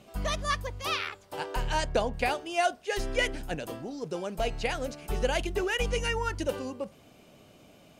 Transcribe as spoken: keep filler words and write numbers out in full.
Good luck with that! Uh, uh, uh, don't count me out just yet. Another rule of the One Bite Challenge is that I can do anything I want to the food before...